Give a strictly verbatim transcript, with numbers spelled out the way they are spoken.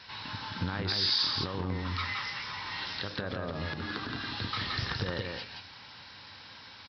Nice, low. Got that uh, bit.